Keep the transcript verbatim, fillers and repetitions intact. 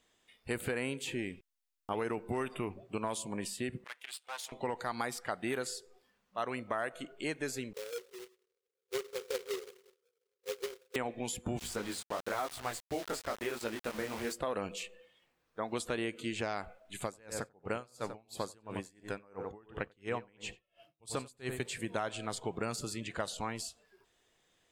referente ao aeroporto do nosso município, para que eles possam colocar mais cadeiras para o embarque e desembarque. Tem alguns puffs ali quadrados, mas poucas cadeiras ali também no restaurante. Então, gostaria aqui já de fazer essa cobrança, vamos fazer uma visita no aeroporto para que realmente possamos ter efetividade nas cobranças e indicações